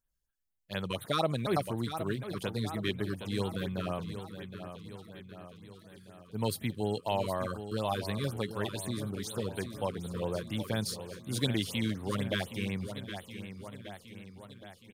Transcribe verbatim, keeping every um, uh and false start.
And the Bucs got him, and now he's out for week three, which I think is going to be a bigger deal than um, than most people are realizing. He hasn't played great this season, but he's still a big plug in the middle of that defense. This is going to be a huge running back game.